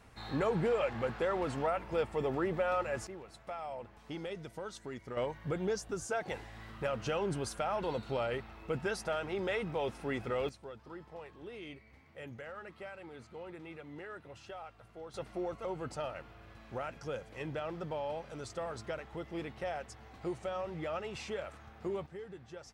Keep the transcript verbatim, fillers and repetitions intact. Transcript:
No good, but there was Ratcliffe for the rebound as he was fouled. He made the first free throw, but missed the second. Now Jones was fouled on the play, but this time he made both free throws for a three-point lead, and Barron Academy is going to need a miracle shot to force a fourth overtime. Ratcliffe inbounded the ball, and the Stars got it quickly to Katz, who found Yanni Schiff, who appeared to just